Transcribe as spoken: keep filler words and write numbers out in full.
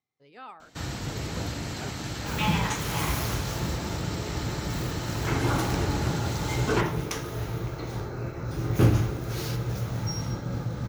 They are.